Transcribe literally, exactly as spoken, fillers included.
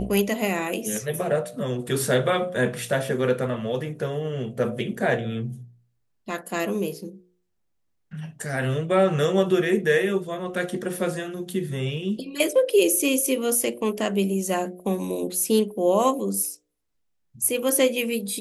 cinquenta É, reais. não é barato não. O que eu saiba, é, pistache agora tá na moda, então tá bem carinho. Tá caro mesmo. Caramba, não adorei a ideia. Eu vou anotar aqui para fazer ano que vem. E mesmo que se, se você contabilizar como cinco ovos, se você dividir